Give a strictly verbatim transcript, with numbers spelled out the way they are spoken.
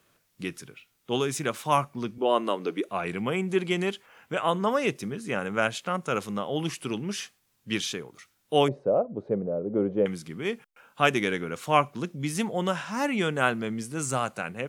getirir. Dolayısıyla farklılık bu anlamda bir ayrıma indirgenir ve anlama yetimiz yani Verstand tarafından oluşturulmuş bir şey olur. Oysa bu seminerde göreceğimiz gibi Heidegger'e göre farklılık bizim ona her yönelmemizde zaten hep